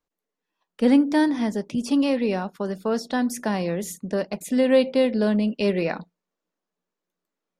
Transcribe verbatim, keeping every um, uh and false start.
Killington has a teaching area for the first-time skiers, the Accelerated Learning Area.